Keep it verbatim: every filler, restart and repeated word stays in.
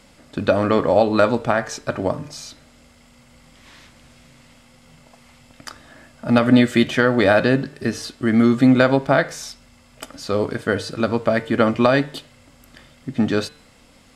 to download all level packs at once. Another new feature we added is removing level packs. So if there's a level pack you don't like, you can just